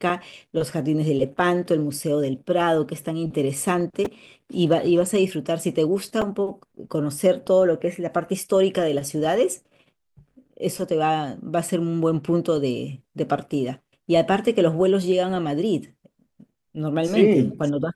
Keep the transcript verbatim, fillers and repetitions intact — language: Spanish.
los jardines de Lepanto, el Museo del Prado, que es tan interesante, y, va- y vas a disfrutar, si te gusta un poco conocer todo lo que es la parte histórica de las ciudades, eso te va, va a ser un buen punto de, de partida. Y aparte que los vuelos llegan a Madrid, normalmente, Sí, cuando vas